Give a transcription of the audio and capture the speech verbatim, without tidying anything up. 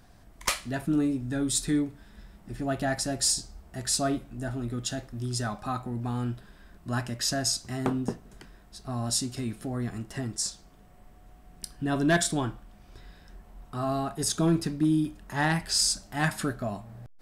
Definitely those two. If you like Axe X, Excite, definitely go check these out. Paco Rabanne, Black Excess, and uh, C K Euphoria Intense. Now the next one, uh, it's going to be Axe Africa.